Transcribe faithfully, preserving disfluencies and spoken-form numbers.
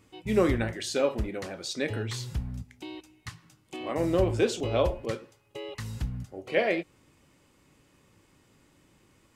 You know you're not yourself when you don't have a Snickers. I don't know if this will help, but okay.